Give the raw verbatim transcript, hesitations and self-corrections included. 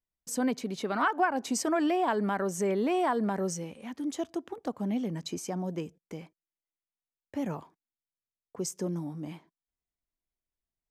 persone ci dicevano: ah, guarda, ci sono le Alma Rosé, le Alma Rosé. E ad un certo punto con Elena ci siamo dette: però questo nome